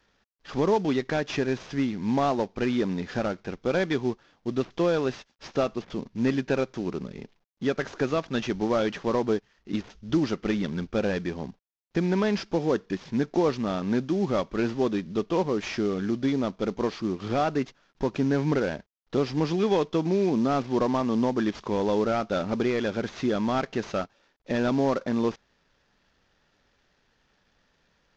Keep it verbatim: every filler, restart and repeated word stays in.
Хворобу, яка через свій малоприємний характер перебігу удостоїлась статусу нелітературної. Я так сказав, наче бувають хвороби із дуже приємним перебігом. Тим не менш, погодьтесь, не кожна недуга призводить до того, що людина, перепрошую, гадить, поки не вмре. Тож, можливо, тому назву роману Нобелівського лауреата Габріеля Гарсія Маркеса «El amor en los